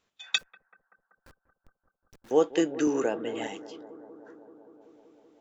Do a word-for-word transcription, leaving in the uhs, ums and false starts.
Вот и дура блять